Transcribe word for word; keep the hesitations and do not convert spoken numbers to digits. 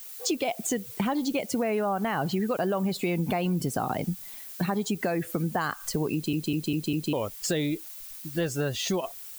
How did you get to, how did you get to where you are now? You've got a long history in game design. How did you go from that to what you do, do, do, do, do? So there's a short